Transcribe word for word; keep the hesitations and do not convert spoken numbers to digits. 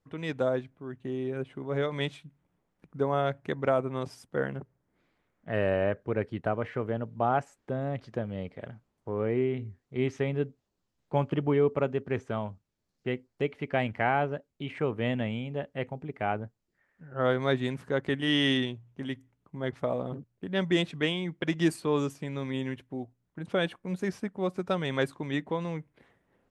oportunidade, porque a chuva realmente deu uma quebrada nas nossas pernas. É, por aqui tava chovendo bastante também, cara. Foi. Isso ainda contribuiu para a depressão. Ter ter que ficar em casa e chovendo ainda é complicado. Eu imagino ficar aquele, aquele, como é que fala? Aquele ambiente bem preguiçoso, assim, no mínimo, tipo, principalmente, não sei se com você também, mas comigo, quando